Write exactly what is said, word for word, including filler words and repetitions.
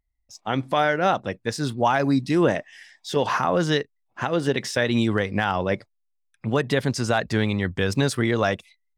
I'm fired up. Like, this is why we do it. So how is it, how is it exciting you right now? Like, what difference is that doing in your business where you're like,